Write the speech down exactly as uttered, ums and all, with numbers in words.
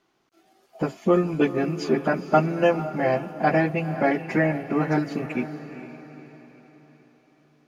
The film begins with an unnamed man arriving by train to Helsinki.